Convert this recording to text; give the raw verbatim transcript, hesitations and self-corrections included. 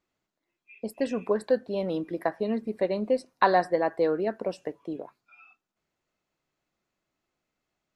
Este supuesto tiene implicaciones diferentes a las de la teoría prospectiva.